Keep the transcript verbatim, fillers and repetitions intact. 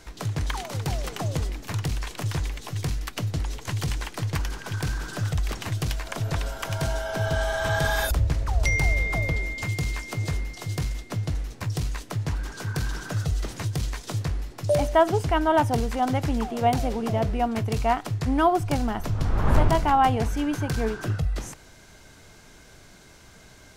¿Estás buscando la solución definitiva en seguridad biométrica? No busques más. Z Caballo C B Security.